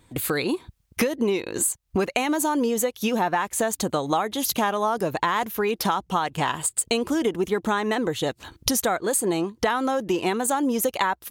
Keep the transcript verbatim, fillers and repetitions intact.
Free? Good news! With Amazon Music, you have access to the largest catalog of ad-free top podcasts included with your Prime membership. To start listening, download the Amazon Music app